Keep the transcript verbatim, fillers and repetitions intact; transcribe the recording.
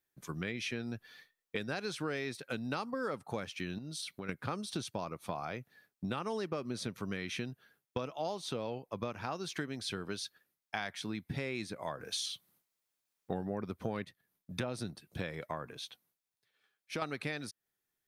information. And that has raised a number of questions when it comes to Spotify, not only about misinformation, but also about how the streaming service actually pays artists, or more to the point, doesn't pay artists. Sean McCann is